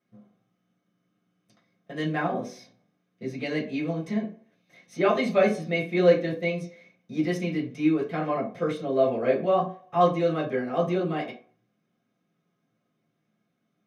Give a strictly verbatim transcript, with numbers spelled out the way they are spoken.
And then malice is again that evil intent. See, all these vices may feel like they're things you just need to deal with kind of on a personal level, right? Well, I'll deal with my bitterness. I'll deal with my